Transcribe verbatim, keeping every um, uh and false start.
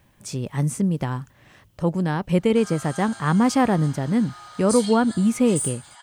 지 않습니다. 더구나 베델의 제사장 아마샤라는 자는 여로보암 이 세에게